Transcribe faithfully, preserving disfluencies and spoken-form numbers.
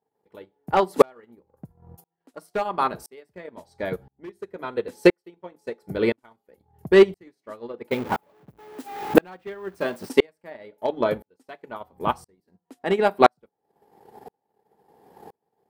Elsewhere in Europe, a star man at C S K A Moscow, Musa commanded a sixteen point six million pounds fee, but he too struggled at the King Power. The Nigerian returned to C S K A on loan for the second half of last season, and he left Leicester.